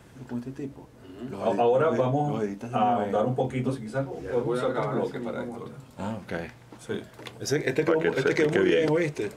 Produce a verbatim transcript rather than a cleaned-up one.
con este tipo. Uh-huh. Ahora vamos a ahondar un poquito, si quizás podemos usar otro bloque para esto. Ah, ok. Sí. Este, este quedó muy bien, ¿oíste?